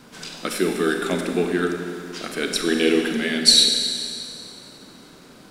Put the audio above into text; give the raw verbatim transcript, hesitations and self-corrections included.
I feel very comfortable here. I've had three NATO commands